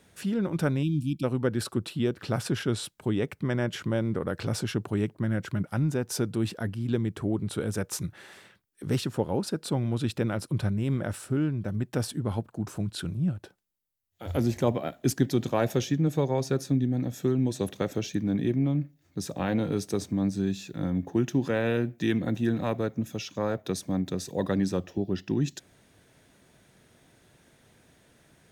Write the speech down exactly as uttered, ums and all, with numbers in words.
Vielen Unternehmen wird darüber diskutiert, klassisches Projektmanagement oder klassische Projektmanagement-Ansätze durch agile Methoden zu ersetzen. Welche Voraussetzungen muss ich denn als Unternehmen erfüllen, damit das überhaupt gut funktioniert? Also ich glaube, es gibt so drei verschiedene Voraussetzungen, die man erfüllen muss auf drei verschiedenen Ebenen. Das eine ist, dass man sich ähm, kulturell dem agilen Arbeiten verschreibt, dass man das organisatorisch durch